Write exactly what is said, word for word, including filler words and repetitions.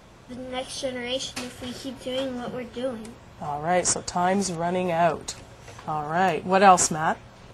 the next generation if we keep doing what we're doing. All right, so time's running out. All right, what else, Matt?